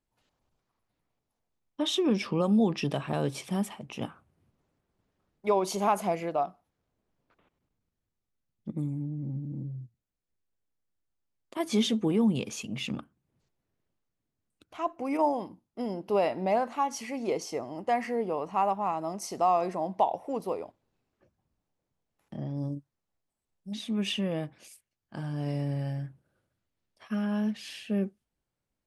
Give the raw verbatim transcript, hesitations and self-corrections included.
它是不是除了木质的，还有其他材质啊？有其他材质的。嗯，它其实不用也行是吗？它不用，嗯，对，没了它其实也行，但是有它的话能起到一种保护作用。嗯，是不是？呃，它是。